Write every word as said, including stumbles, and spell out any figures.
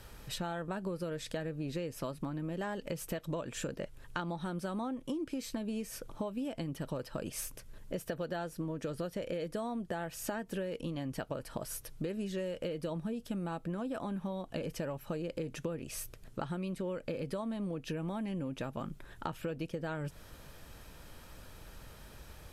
شهر و گزارشگر ویژه سازمان ملل استقبال شده، اما همزمان این پیشنویس حاوی انتقادهایی است. استفاده از مجازات اعدام در صدر این انتقادهاست، به ویژه اعدام‌هایی که مبنای آنها اعتراف‌های اجباری است و همینطور اعدام مجرمان نوجوان، افرادی که در